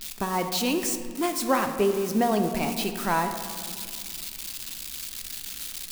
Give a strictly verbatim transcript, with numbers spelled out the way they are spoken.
By jinx, that's right, Bailey's melon patch, he cried.